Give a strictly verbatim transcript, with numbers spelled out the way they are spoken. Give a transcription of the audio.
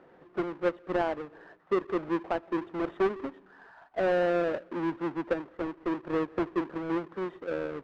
Estamos a esperar cerca de quatrocentos marchantes uh, e os visitantes são sempre, são sempre muitos, uh,